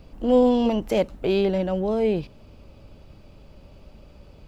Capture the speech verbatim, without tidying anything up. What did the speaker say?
มึงมันเจ็ดปีเลยนะเว้ย